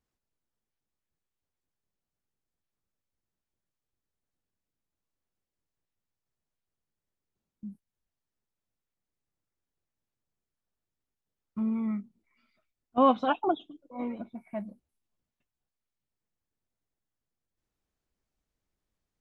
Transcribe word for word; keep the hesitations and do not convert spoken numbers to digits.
امم. هو بصراحة مش فاكرة يعني أفلام حلوة.